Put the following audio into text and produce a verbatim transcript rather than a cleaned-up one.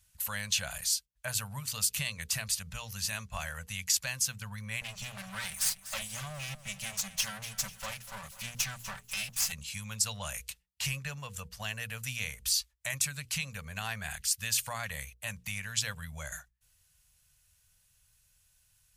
franchise. As a ruthless king attempts to build his empire at the expense of the remaining human race, a young ape begins a journey to fight for a future for apes and humans alike. Kingdom of the Planet of the Apes. Enter the kingdom in IMAX this Friday and theaters everywhere.